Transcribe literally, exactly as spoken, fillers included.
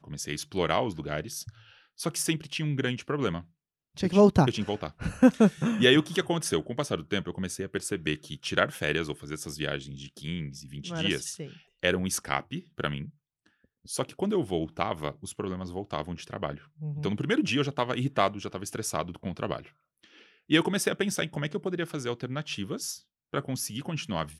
Comecei a explorar os lugares, só que sempre tinha um grande problema. Tinha que voltar. Eu tinha que voltar. E aí, o que, que aconteceu? Com o passar do tempo, eu comecei a perceber que tirar férias ou fazer essas viagens de quinze, vinte dias era um escape pra mim. Só que quando eu voltava, os problemas voltavam de trabalho. Uhum. Então, no primeiro dia, eu já estava irritado, já estava estressado com o trabalho. E aí, eu comecei a pensar em como é que eu poderia fazer alternativas para conseguir continuar